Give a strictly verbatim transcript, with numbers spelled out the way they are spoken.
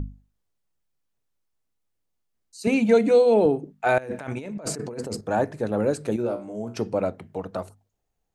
Sí, yo, yo ah, también pasé por estas prácticas. La verdad es que ayuda mucho para tu portafolio